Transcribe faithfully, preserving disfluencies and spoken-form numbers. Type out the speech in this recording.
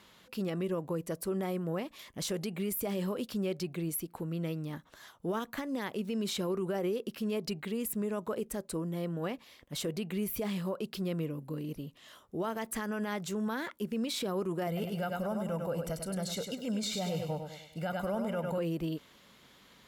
kinya mirongo itatu na imwe, nacio degrees cia heho ikinye degrees ikumi na inya. Wakana ithimi cia urugari ikinye degrees mirongo itatu na imwe, nacio degrees cia heho ikinye mirongo iri. Wagatano na juma ithimi cia urugari igakorwo mirongo itatu, nacio ithimi cia heho igakorwo mirongo iri.